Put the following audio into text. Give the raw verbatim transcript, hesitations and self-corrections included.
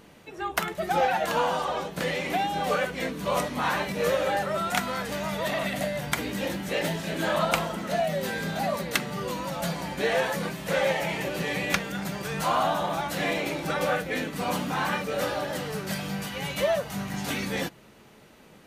All things are working for my good. He's intentional. Never failing. All things are working for my good.